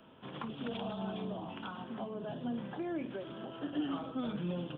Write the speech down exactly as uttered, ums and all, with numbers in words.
Uh, all of that. I'm very grateful.